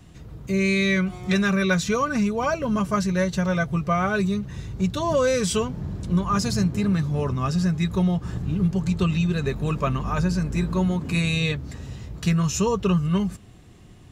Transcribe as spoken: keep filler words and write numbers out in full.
Eh, en las relaciones igual, lo más fácil es echarle la culpa a alguien, y todo eso nos hace sentir mejor, nos hace sentir como un poquito libre de culpa, nos hace sentir como que, que nosotros no